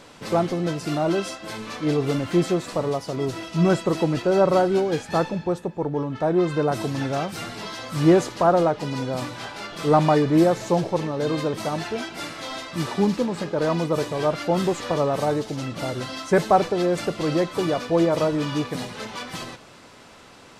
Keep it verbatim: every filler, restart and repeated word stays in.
plantas medicinales y los beneficios para la salud. Nuestro comité de radio está compuesto por voluntarios de la comunidad y es para la comunidad. La mayoría son jornaleros del campo y juntos nos encargamos de recaudar fondos para la radio comunitaria. Sé parte de este proyecto y apoya Radio Indígena.